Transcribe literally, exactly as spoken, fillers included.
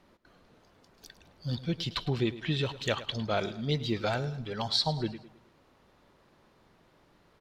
On peut y trouver plusieurs pierres tombales médiévales de l'ensemble du